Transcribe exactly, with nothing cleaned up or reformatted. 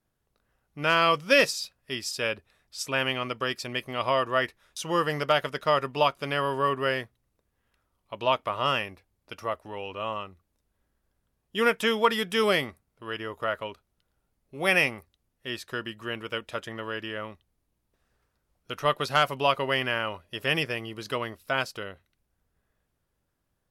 "Now this," he said, slamming on the brakes and making a hard right, swerving the back of the car to block the narrow roadway. A block behind, the truck rolled on. "Unit two, what are you doing?" the radio crackled. "Winning," Ace Kirby grinned without touching the radio. The truck was half a block away now. If anything, he was going faster.